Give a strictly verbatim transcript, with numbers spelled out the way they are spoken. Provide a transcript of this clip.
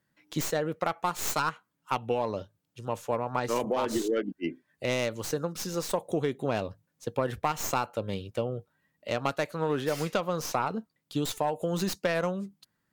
que serve para passar a bola de uma forma mais fácil. Uma bola de rugby. É, você não precisa só correr com ela, você pode passar também. Então, é uma tecnologia muito avançada que os Falcons esperam